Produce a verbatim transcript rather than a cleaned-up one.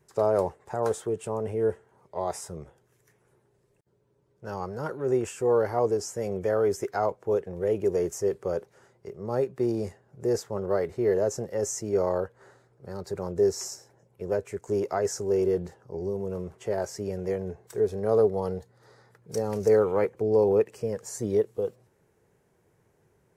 style power switch on here. Awesome. Now I'm not really sure how this thing varies the output and regulates it, but it might be this one right here. That's an S C R mounted on this electrically isolated aluminum chassis, and then there's another one down there right below it. Can't see it, but